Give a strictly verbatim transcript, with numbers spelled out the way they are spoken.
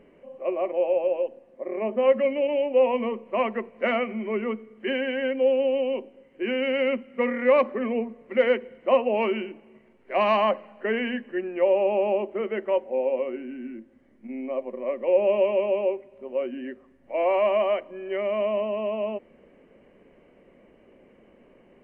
Соларов разогнул он согбенную спину и стряхнул с плеч долой тяжкий гнет вековой. На врагов своих поднял